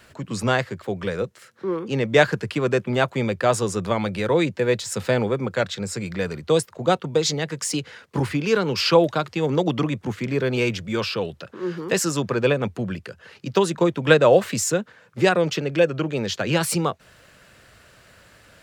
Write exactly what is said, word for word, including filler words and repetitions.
които знаеха какво гледат mm. и не бяха такива, дето някой им е казал за двама герои и те вече са фенове, макар че не са ги гледали. Тоест, когато беше някакси профилирано шоу, както има много други профилирани Ейч Би О шоута. Mm-hmm. Те са за определена публика. И този, който гледа Офиса, вярвам, че не гледа други неща. И аз има